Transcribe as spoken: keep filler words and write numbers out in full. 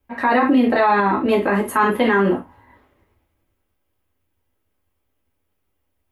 caras mientras, mientras están cenando.